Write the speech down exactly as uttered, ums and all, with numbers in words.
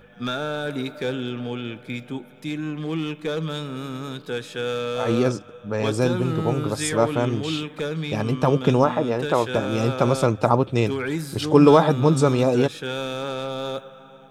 مالك الملك تؤتي الملك من تشاء هي ز- ما هي زي البينج بونج، بس وتنزع بقى فاهم مش الملك يعني انت ممكن واحد، ممن يعني انت ما بتاع يعني انت تشاء مثلا بتلعبوا اتنين، تعز مش كل واحد ملزم من ي- تشاء